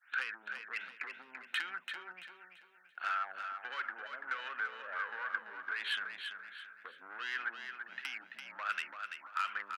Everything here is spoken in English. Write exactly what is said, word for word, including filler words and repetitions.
played in two, two, uh, boy, do I know there were organizations that really need money. I mean,